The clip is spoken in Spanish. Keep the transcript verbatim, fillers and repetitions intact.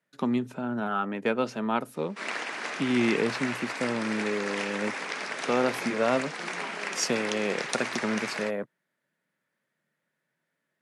Comienzan a mediados de marzo y es una fiesta donde toda la ciudad se prácticamente se